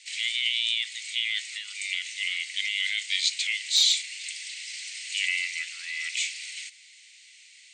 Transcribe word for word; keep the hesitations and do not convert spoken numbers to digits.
These totes, you know, in my garage.